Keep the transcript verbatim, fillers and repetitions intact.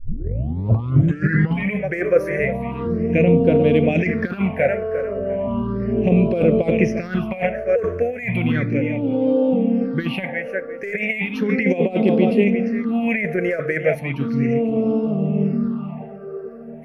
बेबस है, करम कर मेरे मालिक, करम कर हम पर, पाकिस्तान पर, पूरी दुनिया पर। बेशक बेशक तेरी एक छोटी वबा के पीछे पूरी दुनिया बेबस हो चुकी है।